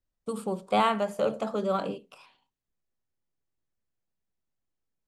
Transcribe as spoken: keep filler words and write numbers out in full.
شوف وبتاع، بس قلت اخد رأيك.